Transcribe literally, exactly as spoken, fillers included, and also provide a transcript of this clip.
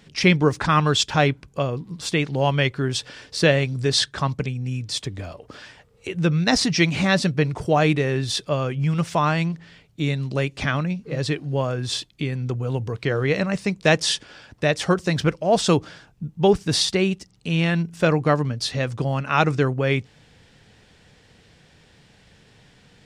Chamber of Commerce type uh, state lawmakers saying this company needs to go. The messaging hasn't been quite as uh, unifying in Lake County as it was in the Willowbrook area, and I think that's that's hurt things. But also, both the state and federal governments have gone out of their way